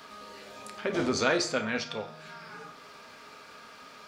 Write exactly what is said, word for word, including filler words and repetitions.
Hajde da zaista nešto